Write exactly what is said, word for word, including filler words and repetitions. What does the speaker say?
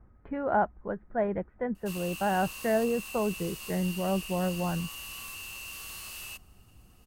Two Up was played extensively by Australia's soldiers during World War One.